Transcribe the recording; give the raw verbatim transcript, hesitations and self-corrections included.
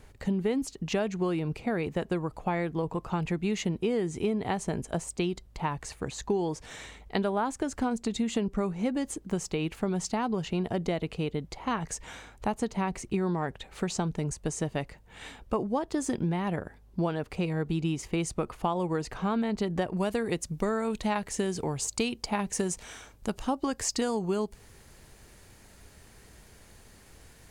convinced Judge William Carey that the required local contribution is, in essence, a state tax for schools, and Alaska's constitution prohibits the state from establishing a dedicated tax. That's a tax earmarked for something specific. But what does it matter? One of K R B D's Facebook followers commented that whether it's borough taxes or state taxes, the public still will